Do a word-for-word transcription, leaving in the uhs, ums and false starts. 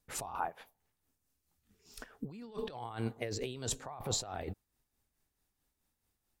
five. We looked on as Amos prophesied